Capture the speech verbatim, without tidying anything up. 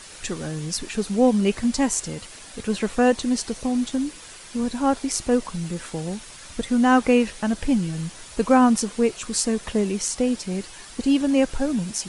Tyrone's, which was warmly contested. It was referred to Mister Thornton, who had hardly spoken before, but who now gave an opinion, the grounds of which were so clearly stated that even the opponents